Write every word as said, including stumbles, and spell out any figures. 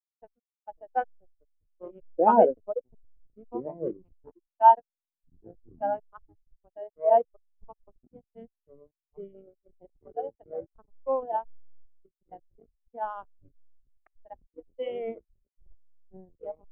Claro, claro. Cada vez más dificultades que hay, porque somos conscientes de, de las dificultades que atravesamos todas, de la violencia, de la gente, digamos,